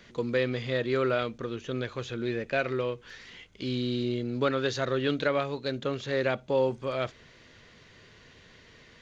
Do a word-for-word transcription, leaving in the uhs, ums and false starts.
con B M G Ariola, producción de José Luis de Carlos, y bueno, desarrolló un trabajo que entonces era pop